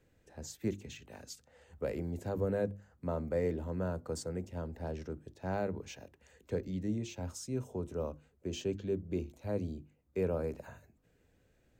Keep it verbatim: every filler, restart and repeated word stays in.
تصویر کشیده است و این میتواند منبع الهام عکاسان کم تجربه تر باشد تا ایده شخصی خود را به شکل بهتری ارائه دهند.